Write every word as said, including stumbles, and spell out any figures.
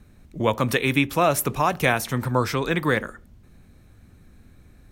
Welcome to A V Plus, the podcast from Commercial Integrator.